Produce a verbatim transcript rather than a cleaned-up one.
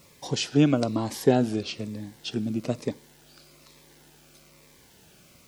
חושבים על המעשה הזה של, של מדיטציה.